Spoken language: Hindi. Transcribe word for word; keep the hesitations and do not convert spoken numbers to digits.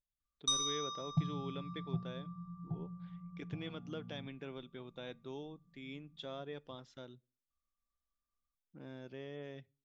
तो मेरे को ये बताओ कि जो ओलंपिक होता है वो कितने मतलब टाइम इंटरवल पे होता है, दो, तीन, चार या पाँच साल? अरे